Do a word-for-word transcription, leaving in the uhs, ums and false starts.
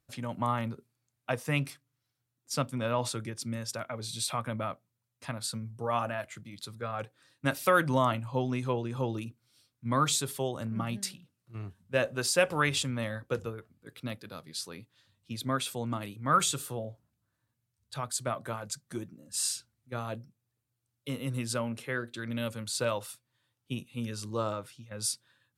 if you don't mind. I think something that also gets missed, I, I was just talking about kind of some broad attributes of God. And that third line, holy, holy, holy, merciful and mighty, mm-hmm. that the separation there, but the, they're connected, obviously. He's merciful and mighty. Merciful talks about God's goodness. God, in, in his own character, in and of himself, he, he is love. He has